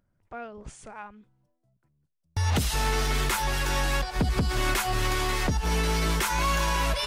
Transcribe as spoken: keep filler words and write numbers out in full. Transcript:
Balsam.